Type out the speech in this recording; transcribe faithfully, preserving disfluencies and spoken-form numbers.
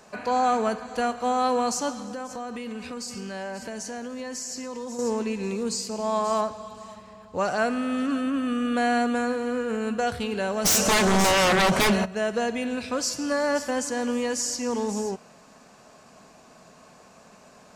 واتقى وصدق بالحسنى فسنيسره لليسرى وأما من بخل واستغنى وكذب بالحسنى فسنيسره